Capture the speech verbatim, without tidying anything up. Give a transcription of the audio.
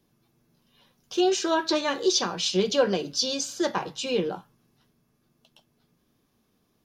听说这样一小时就累积四百句了。